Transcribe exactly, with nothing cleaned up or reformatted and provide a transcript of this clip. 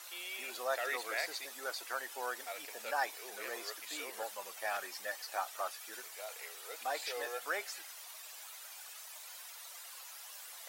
He was elected over Assistant U S Attorney for Oregon Ethan Knight in the race to be Multnomah County's next top prosecutor. Mike Schmidt breaks the